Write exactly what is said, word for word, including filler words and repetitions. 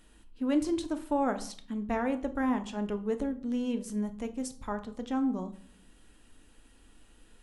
He went into the forest and buried the branch under withered leaves in the thickest part of the jungle.